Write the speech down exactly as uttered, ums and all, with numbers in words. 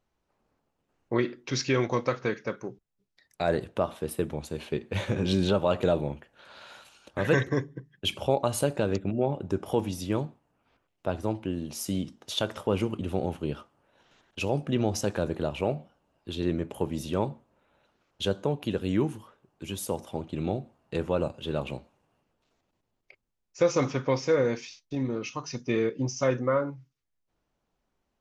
Oui, tout ce qui est en contact avec ta peau. Allez, parfait, c'est bon, c'est fait. J'ai déjà braqué la banque. En fait, je prends un sac avec moi de provisions. Par exemple, si chaque trois jours, ils vont ouvrir. Je remplis mon sac avec l'argent, j'ai mes provisions, j'attends qu'ils réouvrent, je sors tranquillement, et voilà, j'ai l'argent. Ça, ça me fait penser à un film, je crois que c'était Inside Man.